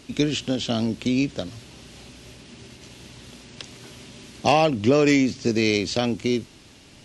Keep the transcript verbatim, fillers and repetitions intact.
Krishna Sankirtana. All glories to the Sankirtana.